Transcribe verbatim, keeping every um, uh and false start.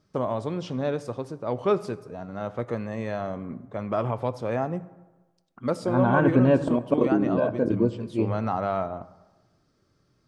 ما اظنش ان هي لسه خلصت او خلصت، يعني انا فاكر ان هي كان بقى لها فتره يعني. بس انا هم عارف بيقولوا ان ان هي في سيزون اتنين يعني اتنين اه قتل بينزل من جزء شينسو فيها. مان على